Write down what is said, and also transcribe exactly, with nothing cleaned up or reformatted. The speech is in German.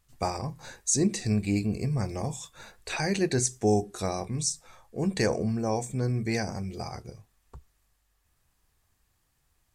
sind hingegen immer noch Teile des Burggrabens und der umlaufenden Wehranlage.